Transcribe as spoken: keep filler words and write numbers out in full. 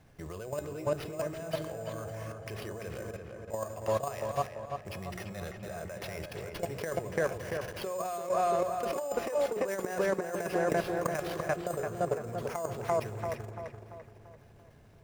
You really want to delete the C Y mask, or just get rid of it? Or apply it, which means commit it, that, that change to it. So be careful, be careful, careful. So, uh, uh, the small tips with layer mask, layer mask, layer mask, layer mask, have another, another powerful, powerful, powerful.